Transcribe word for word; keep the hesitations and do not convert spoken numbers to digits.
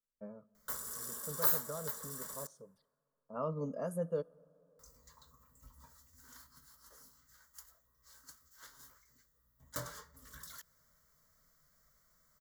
Ja. Ich finde, das hat gar nicht zu ihm gepasst. So. Ja, und er hätte.